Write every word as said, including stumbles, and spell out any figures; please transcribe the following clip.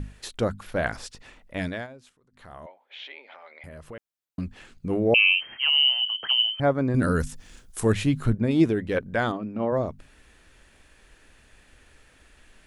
stuck fast. And as for the cow, she hung halfway down the wall of heaven and earth, for she could neither get down nor up.